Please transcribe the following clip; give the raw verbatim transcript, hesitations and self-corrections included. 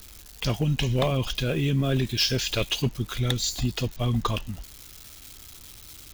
Darunter war auch der ehemalige Chef der Truppe Klaus-Dieter Baumgarten.